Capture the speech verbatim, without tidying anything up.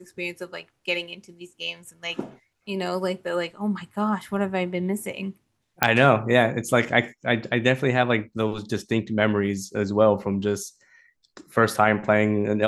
experience of like getting into these games and like, you know, like the like, oh my gosh, what have I been missing? I know. Yeah. It's like, I, I, I definitely have like those distinct memories as well from just first time playing an